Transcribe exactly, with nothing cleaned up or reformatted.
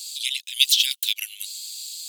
Gelip Ümit Şah kabrın mı?